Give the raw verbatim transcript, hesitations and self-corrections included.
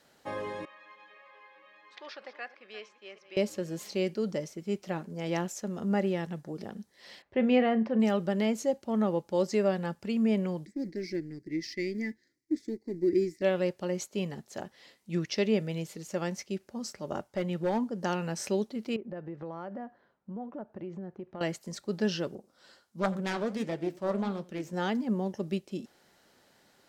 Slušate kratke vijesti S B S-a za srijedu desetog travnja. Ja sam Marijana Buljan. Premijer Anthony Albanese ponovo poziva na primjenu dvodržavnog rješenja u sukobu Izraela i Palestinaca. Jučer je ministrica vanjskih poslova Penny Wong dala naslutiti da bi vlada mogla priznati palestinsku državu. Wong navodi da bi formalno priznanje moglo biti